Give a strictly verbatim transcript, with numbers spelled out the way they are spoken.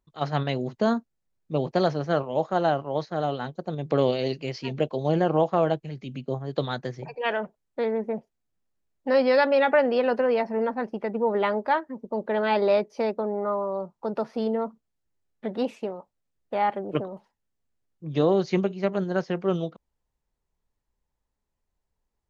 O sea, me gusta, me gusta la salsa roja, la rosa, la blanca también, pero el que siempre como es la roja, ahora que es el típico de tomate, sí. Ah, claro. Sí, sí, sí. No, yo también aprendí el otro día a hacer una salsita tipo blanca, así con crema de leche, con unos, con tocino. Riquísimo. Queda Pero riquísimo. yo siempre quise aprender a hacer, pero nunca